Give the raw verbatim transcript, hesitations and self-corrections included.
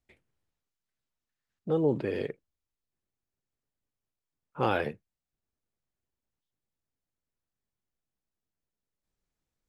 なので、はい。